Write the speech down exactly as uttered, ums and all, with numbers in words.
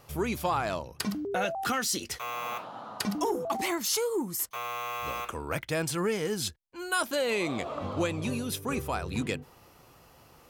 Free File. A car seat. Ooh, a pair of shoes. The correct answer is nothing. When you use Free File, you get